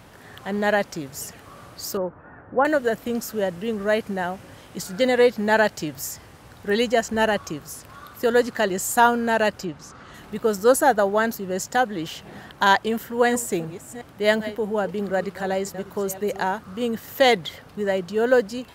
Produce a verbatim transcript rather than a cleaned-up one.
and narratives. So one of the things we are doing right now is to generate narratives, religious narratives, theologically sound narratives, because those are the ones we've established are influencing the young people who are being radicalized, because they are being fed with ideology